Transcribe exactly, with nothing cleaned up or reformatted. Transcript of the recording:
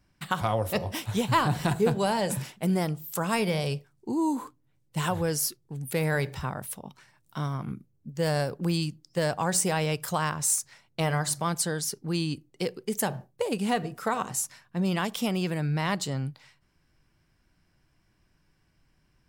powerful. Yeah, it was. And then Friday, ooh, that was very powerful. Um, the we the R C I A class and our sponsors, we it, it's a big, heavy cross. I mean, I can't even imagine